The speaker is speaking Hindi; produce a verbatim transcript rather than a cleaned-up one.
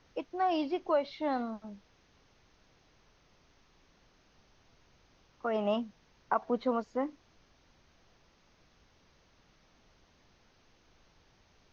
इतना इजी क्वेश्चन। कोई नहीं, अब पूछो मुझसे।